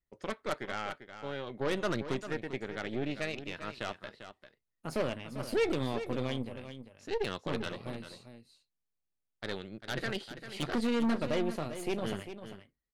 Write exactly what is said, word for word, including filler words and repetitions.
トラック枠がそういうごえんなのにこいつで出てくるから有利じゃねみたいな話はあったね。あ、そうだね。まあスウェーデンはこれがいいんじゃない？スウェーデンはこれだね。あ、でもあれだね、ひゃくじゅうえんなんかだいぶさ、性能差ね。